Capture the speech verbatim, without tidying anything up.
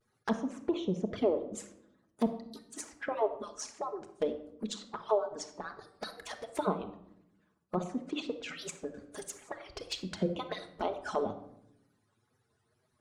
a suspicious appearance that described as something which I understand none can define, was sufficient reason that society should take a man by the collar.